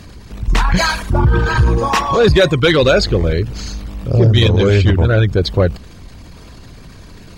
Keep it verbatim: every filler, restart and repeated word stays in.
Well, he's got the big old Escalade. He could oh, be in there shooting it. I think that's quite...